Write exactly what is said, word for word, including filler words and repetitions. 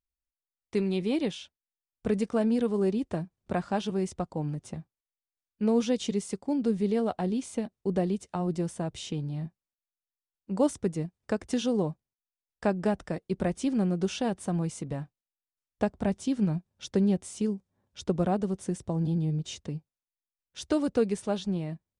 «Ты мне веришь?» – продекламировала Рита, прохаживаясь по комнате. Но уже через секунду велела Алисе удалить аудиосообщение. Господи, как тяжело! Как гадко и противно на душе от самой себя. Так противно, что нет сил, чтобы радоваться исполнению мечты. Что в итоге сложнее,